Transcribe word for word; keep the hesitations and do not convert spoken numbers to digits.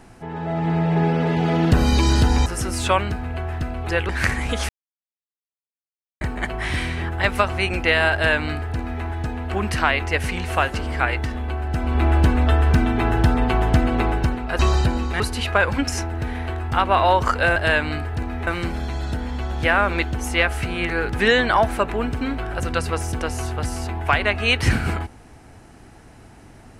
Das ist schon sehr lustig. Einfach wegen der ähm, Buntheit, der Vielfaltigkeit. Also lustig bei uns, aber auch äh, ähm, ähm, ja, mit sehr viel Willen auch verbunden. Also das, was, das, was weitergeht.